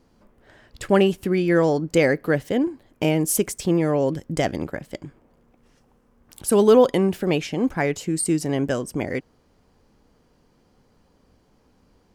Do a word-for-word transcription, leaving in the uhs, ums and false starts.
twenty-three-year-old Derek Griffin, and sixteen-year-old Devin Griffin. So a little information prior to Susan and Bill's marriage.